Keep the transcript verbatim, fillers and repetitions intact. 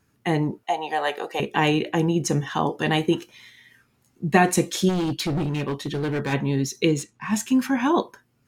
and, and you're like, okay, I, I need some help. And I think that's a key to being able to deliver bad news is asking for help.